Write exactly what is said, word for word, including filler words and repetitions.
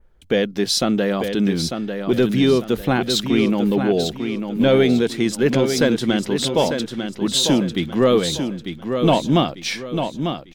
bed this Sunday afternoon with a view of the flat screen on the wall, knowing that his little sentimental spot would soon be growing. Not much, not much.